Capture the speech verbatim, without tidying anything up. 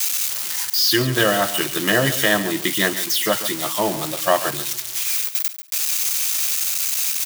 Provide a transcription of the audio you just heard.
Soon thereafter, the Merry family began constructing a home on the property.